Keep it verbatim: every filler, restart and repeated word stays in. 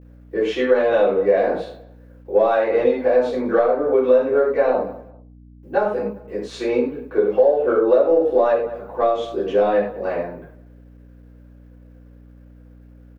If she ran out of gas, why, any passing driver would lend her a gallon. Nothing, it seemed, could halt her level flight across the giant land.